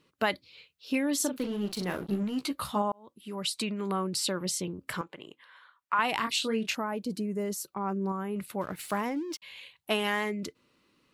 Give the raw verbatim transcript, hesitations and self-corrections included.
But here is something you need to know. You need to call your student loan servicing company. I actually tried to do this online for a friend, and